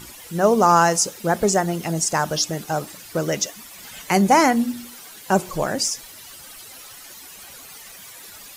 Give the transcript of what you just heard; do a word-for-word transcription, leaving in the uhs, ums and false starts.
no laws representing an establishment of religion. And then, of course,